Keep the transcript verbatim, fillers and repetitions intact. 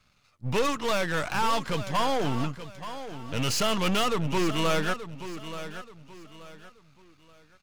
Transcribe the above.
Bootlegger Al Capone and the son of another bootlegger